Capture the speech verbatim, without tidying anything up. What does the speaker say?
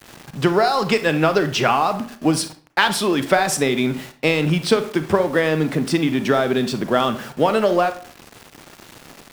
Darrell getting another job was absolutely fascinating, and he took the program and continued to drive it into the ground. One and eleven.